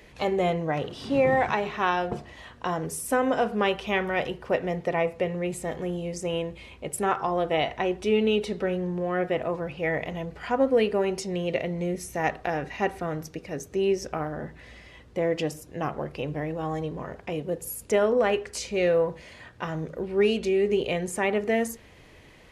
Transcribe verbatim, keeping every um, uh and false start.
And then right here I have um, some of my camera equipment that I've been recently using. It's not all of it. I do need to bring more of it over here, and I'm probably going to need a new set of headphones because these are, they're just not working very well anymore. I would still like to um, redo the inside of this.